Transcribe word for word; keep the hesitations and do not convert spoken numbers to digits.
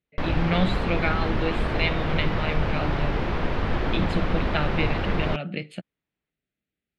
Il nostro caldo estremo non è mai un caldo insopportabile perché abbiamo la brezza